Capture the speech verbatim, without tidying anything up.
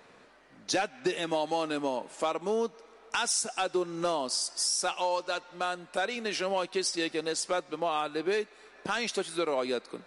جد امامان ما فرمود اسعد الناس، سعادتمندترین شما کسیه که نسبت به ما اهل بیت پنج تا چیز رو رعایت کنه.